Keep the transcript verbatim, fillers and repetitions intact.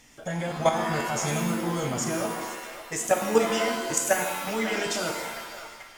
Tanga, wow, me fascina, me acuerdo demasiado. Está muy bien, está muy bien hecha la